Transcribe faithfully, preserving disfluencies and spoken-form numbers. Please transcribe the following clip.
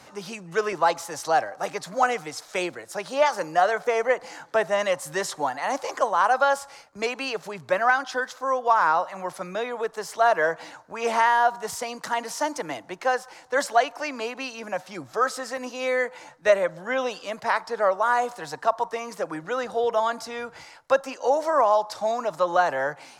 he really likes this letter. Like, it's one of his favorites. Like, he has another favorite, but then it's this one. And I think a lot of us, maybe if we've been around church for a while and we're familiar with this letter, we have the same kind of sentiment, because there's likely maybe even a few verses in here that have really impacted our life. There's a couple things that we really hold on to, but the overall tone of the letter